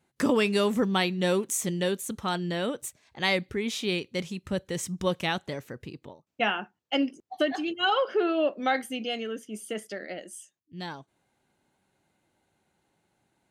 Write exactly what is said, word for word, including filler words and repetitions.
going over my notes and notes upon notes, and I appreciate that he put this book out there for people. Yeah. And so do you know who Mark Z. Danielewski's sister is? No.